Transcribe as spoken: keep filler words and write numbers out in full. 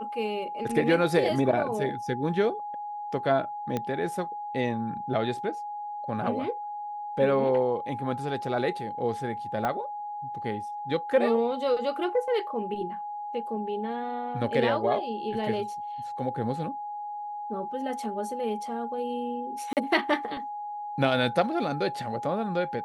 porque en Es mi que yo no sé, mente es mira, se- como, según yo, toca meter eso en la olla express con ujú, agua. ujú. Pero, ¿en qué momento se le echa la leche? ¿O se le quita el agua? ¿Tú qué dices? Yo creo, No, yo, yo creo que se le combina, se combina no el quería agua agua, y, y es la que eso es, leche. es como cremoso, ¿no? No, pues la changua se le echa agua y... No, no estamos hablando de changua, estamos hablando de